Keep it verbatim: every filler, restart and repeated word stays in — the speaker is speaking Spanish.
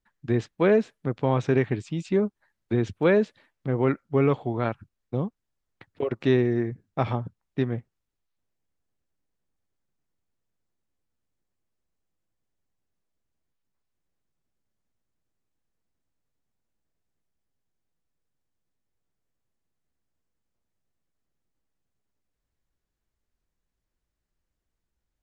después me pongo a hacer ejercicio, después me vuel- vuelvo a jugar, ¿no? Porque, ajá, dime.